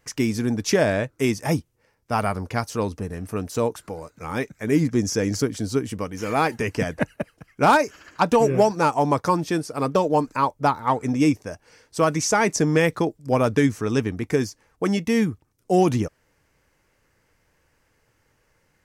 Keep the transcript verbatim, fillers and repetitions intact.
geezer in the chair is, hey, that Adam Catterall's been in from TalkSport, right? And he's been saying such and such about. He's a right dickhead, right? I don't yeah. want that on my conscience, and I don't want out that out in the ether. So I decide to make up what I do for a living, because when you do audio,